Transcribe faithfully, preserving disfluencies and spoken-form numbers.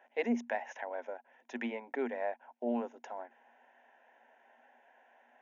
It is best, however, to be in good air all of the time.